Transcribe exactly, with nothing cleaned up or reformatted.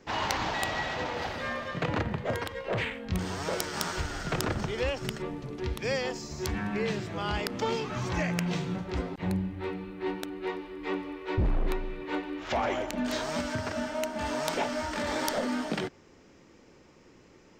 See this? This is my boomstick. Fight.